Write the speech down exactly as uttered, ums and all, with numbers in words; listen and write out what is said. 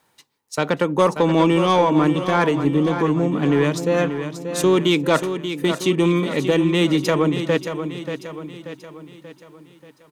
sakata gorko mawninowo manditare jibinugol mum anniversaire soodi gato fecci ɗum e galleji capanɗe tati